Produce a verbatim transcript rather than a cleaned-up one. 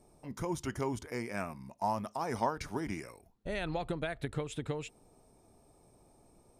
Coast to Coast A M on iHeartRadio. And welcome back to Coast to Coast.